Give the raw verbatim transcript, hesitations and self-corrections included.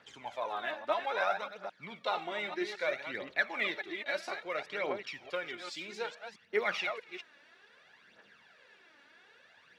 costuma falar, né? Dá uma olhada no tamanho desse cara aqui, ó. É bonito. Essa cor aqui é o titânio cinza. Eu achei que